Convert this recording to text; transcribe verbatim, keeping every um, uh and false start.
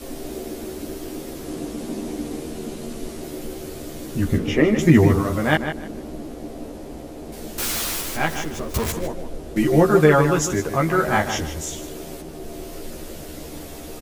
You can change the order of an action. Actions are performed. The order they are listed under actions.